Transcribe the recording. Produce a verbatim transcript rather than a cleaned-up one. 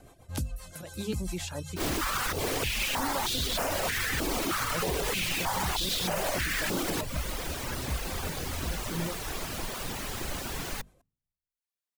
Aber irgendwie scheint sie...